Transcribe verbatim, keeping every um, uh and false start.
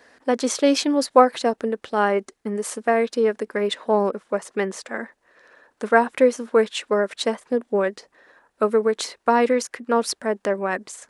Legislation was worked up and applied in the severity of the Great Hall of Westminster, the rafters of which were of chestnut wood, over which spiders could not spread their webs.